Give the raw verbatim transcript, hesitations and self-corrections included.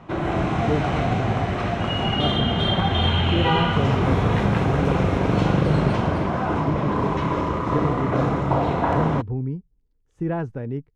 जन्मभूमि, Siraj दैनिक,